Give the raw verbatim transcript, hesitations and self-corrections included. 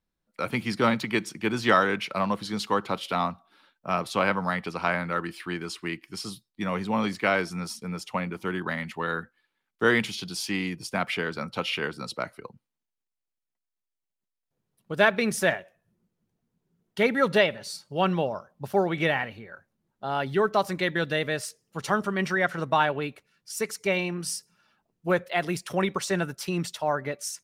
I think he's going to get get his yardage. I don't know if he's going to score a touchdown. Uh, so I have him ranked as a high end R B three this week. This is, you know, he's one of these guys in this in this twenty to thirty range where very interested to see the snap shares and the touch shares in this backfield. With that being said, Gabriel Davis, one more before we get out of here. Uh, your thoughts on Gabriel Davis? Return from injury after the bye week, six games with at least twenty percent of the team's targets.